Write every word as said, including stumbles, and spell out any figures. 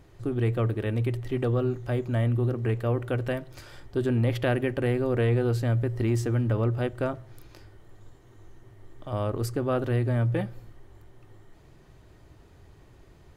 कोई ब्रेकआउट करे, यानी कि थ्री डबल फाइव नाइन को अगर ब्रेकआउट करता है तो जो नेक्स्ट टारगेट रहेगा वो रहेगा दोस्तों यहाँ पे थ्री सेवन डबल फाइव का, और उसके बाद रहेगा यहाँ पे